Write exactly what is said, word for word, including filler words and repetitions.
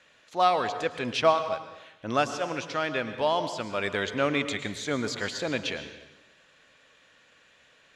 Flowers dipped in chocolate. Unless someone is trying to embalm somebody, there is no need to consume this carcinogen.